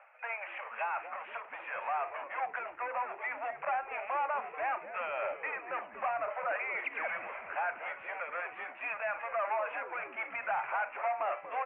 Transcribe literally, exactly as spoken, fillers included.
Tem churrasco subgelado e o cantor ao vivo pra animar a festa. E não para por aí, teremos rádio itinerante direto da loja com a equipe da Rádio Amador.